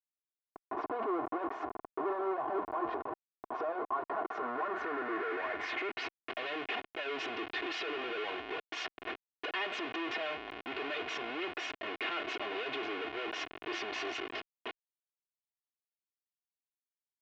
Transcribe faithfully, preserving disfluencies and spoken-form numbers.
Speaking of bricks, we're going to need a whole bunch of them. So I cut some one centimeter wide strips and then cut those into two centimeter long bricks. To add some detail, you can make some nicks and cuts on the edges of the bricks with some scissors.